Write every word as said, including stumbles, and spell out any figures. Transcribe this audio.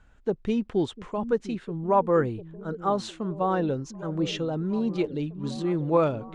the people's property from robbery and us from violence, and we shall immediately resume work.